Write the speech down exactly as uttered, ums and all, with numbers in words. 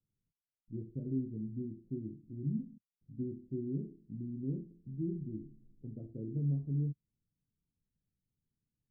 Wir zerlegen G C in G C minus G G. Und dasselbe machen wir